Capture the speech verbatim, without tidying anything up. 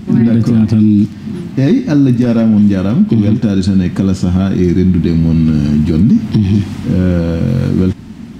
d'accord eyyi Allah jarama on jarama ko weltade tan e kala saaha e rendude mon jonde wel